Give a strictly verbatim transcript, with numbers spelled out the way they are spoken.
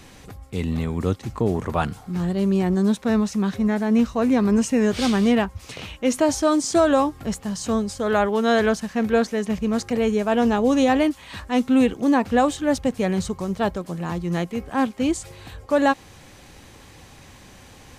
El neurótico urbano. Madre mía, no nos podemos imaginar a Annie Hall llamándose de otra manera. Estas son solo, estas son solo algunos de los ejemplos, les decimos, que le llevaron a Woody Allen a incluir una cláusula especial en su contrato con la United Artists, con la